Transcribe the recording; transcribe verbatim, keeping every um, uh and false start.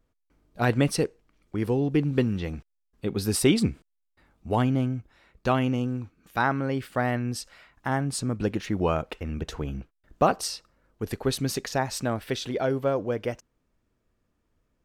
I admit it, we've all been binging. It was the season. Wining, dining, family, friends, and some obligatory work in between. But with the Christmas success now officially over, we're getting...